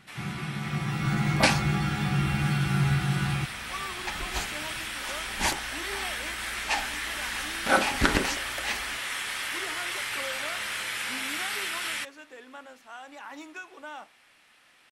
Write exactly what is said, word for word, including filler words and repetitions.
우리 한국 교회에서 될 만한 사안이 아닌 거구나.